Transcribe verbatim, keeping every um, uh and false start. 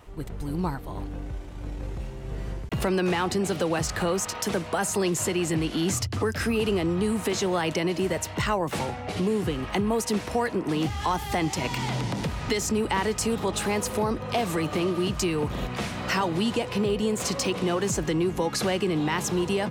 with Blue Marble. From the mountains of the West Coast to the bustling cities in the East, we're creating a new visual identity that's powerful, moving, and most importantly, authentic. This new attitude will transform everything we do. How we get Canadians to take notice of the new Volkswagen in mass media